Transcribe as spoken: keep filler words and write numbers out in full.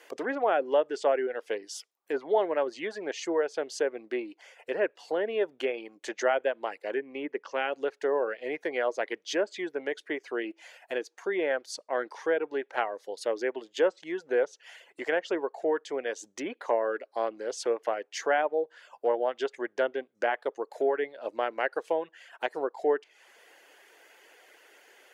But the reason why I love this audio interface is, one, when I was using the Shure S M seven B, it had plenty of gain to drive that mic. I didn't need the cloud lifter or anything else. I could just use the Mix P three, and its preamps are incredibly powerful. So I was able to just use this. You can actually record to an S D card on this, so if I travel or I want just redundant backup recording of my microphone, I can record